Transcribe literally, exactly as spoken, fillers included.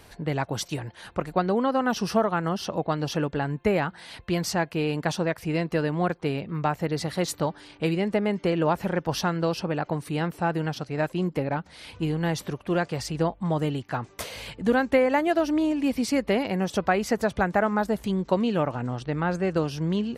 de la cuestión. Porque cuando uno dona sus órganos o cuando se lo plantea, piensa que en caso de accidente o de muerte va a hacer ese gesto, evidentemente lo hace reposando sobre la confianza de una sociedad íntegra y de una estructura que ha sido modélica. Durante el año dos mil diecisiete, en nuestro país se trasplantaron más de cinco mil órganos de más de dos mil